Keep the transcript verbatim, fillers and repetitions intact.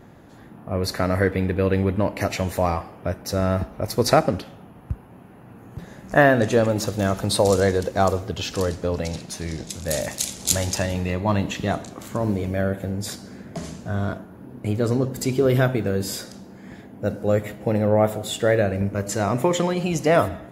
I was kind of hoping the building would not catch on fire, but uh, that's what's happened. And the Germans have now consolidated out of the destroyed building to there, maintaining their one inch gap from the Americans. Uh, he doesn't look particularly happy, those that bloke pointing a rifle straight at him, but uh, unfortunately he's down.